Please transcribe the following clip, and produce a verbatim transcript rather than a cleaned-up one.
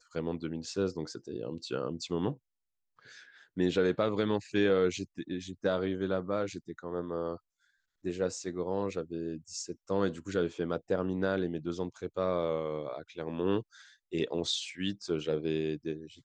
vraiment deux mille seize, donc c'était il y a un petit, un petit moment. Mais j'avais pas vraiment fait. Euh, j'étais, j'étais arrivé là-bas, j'étais quand même euh, déjà assez grand, j'avais dix-sept ans, et du coup, j'avais fait ma terminale et mes deux ans de prépa euh, à Clermont. Et ensuite, j'avais des- j'ai